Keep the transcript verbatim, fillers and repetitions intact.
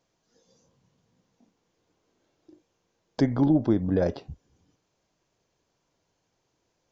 ты глупый блядь